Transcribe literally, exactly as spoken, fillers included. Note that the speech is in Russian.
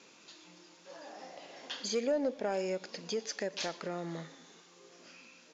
зеленый проект детская программа